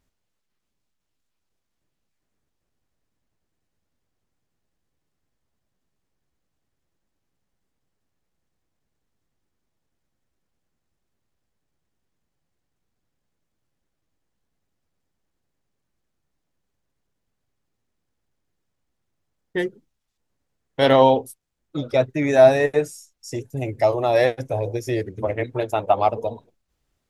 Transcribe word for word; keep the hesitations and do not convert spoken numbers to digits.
Ok. Pero, ¿y qué actividades existen en cada una de estas? Es decir, por ejemplo, en Santa Marta.